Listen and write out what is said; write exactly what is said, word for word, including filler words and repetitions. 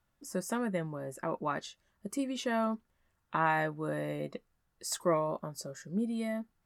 So some of them was I would watch a T V show, I would scroll on social media,